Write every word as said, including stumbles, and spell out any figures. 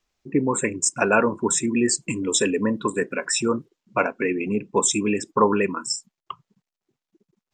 Por último, se instalaron fusibles en los elementos de tracción para prevenir posibles problemas.